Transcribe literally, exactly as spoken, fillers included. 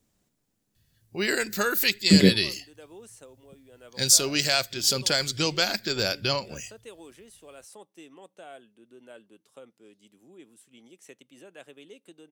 We are in perfect unity. And so we have to sometimes go back to that, don't we? S'interroger sur la santé mentale de Donald Trump, dites-vous, et vous soulignez que cet épisode a révélé que